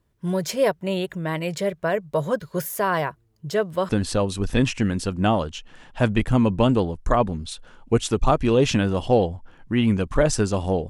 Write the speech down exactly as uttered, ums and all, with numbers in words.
मुझे अपने एक मैनेजर पर बहुत गुस्सा आया जब वह themselves with instruments of knowledge have become a bundle of problems, which the population as a whole, reading the press as a whole,